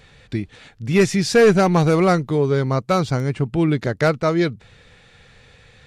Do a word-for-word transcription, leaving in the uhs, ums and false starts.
dieciséis damas de blanco de Matanza han hecho pública carta abierta